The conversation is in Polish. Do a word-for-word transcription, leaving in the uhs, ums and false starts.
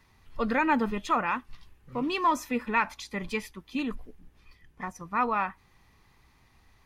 Od rana do wieczora, pomimo swych lat czterdziestu kilku, pracowała